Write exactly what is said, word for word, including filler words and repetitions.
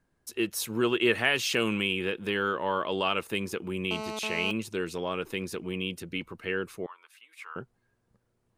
it's really, it has shown me that there are a lot of things that we need to change. There's a lot of things that we need to be prepared for in the future.